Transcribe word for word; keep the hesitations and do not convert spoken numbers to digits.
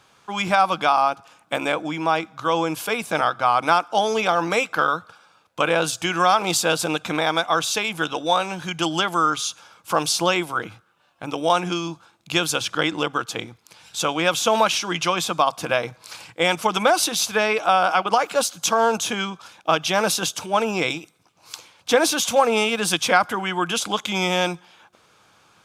we have a God and that we might grow in faith in our God, not only our maker, but as Deuteronomy says in the commandment, our Savior, the one who delivers from slavery and the one who gives us great liberty. So we have so much to rejoice about today. And for the message today, uh, I would like us to turn to uh, Genesis twenty-eight. Genesis twenty-eight is a chapter we were just looking in